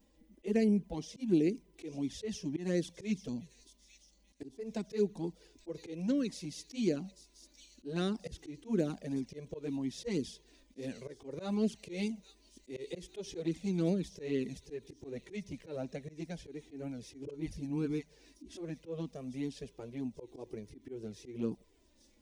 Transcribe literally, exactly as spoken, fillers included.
era imposible que Moisés hubiera escrito el Pentateuco porque no existía la escritura en el tiempo de Moisés. Eh, recordamos que eh, esto se originó, este, este tipo de crítica, la alta crítica, se originó en el siglo diecinueve y sobre todo también se expandió un poco a principios del siglo